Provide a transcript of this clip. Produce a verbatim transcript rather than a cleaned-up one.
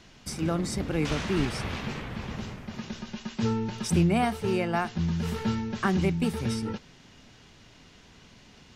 Συλλών σε προειδοποίησε. Στη Νέα Θίελλα, αντεπίθεση.